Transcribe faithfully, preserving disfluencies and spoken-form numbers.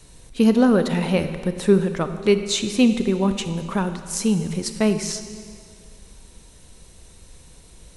She had lowered her head, but through her dropped lids she seemed to be watching the crowded scene of his face.